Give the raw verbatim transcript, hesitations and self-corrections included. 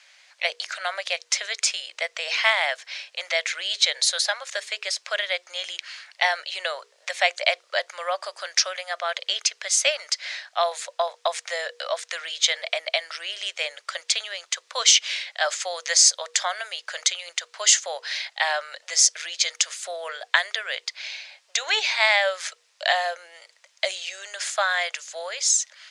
uh, economic activity that they have in that region. So some of the figures put it at nearly, um, you know, the fact that at, at Morocco controlling about eighty percent of, of, of the of the region, and, and really then continuing to push uh, for this autonomy, continuing to push for um, this region to fall under it. Do we have um, a unified voice